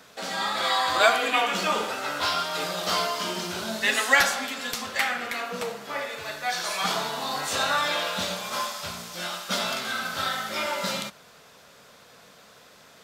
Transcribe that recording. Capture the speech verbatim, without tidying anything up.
Whatever we need to do. Then the rest we can just put down in that little plate and let that come out.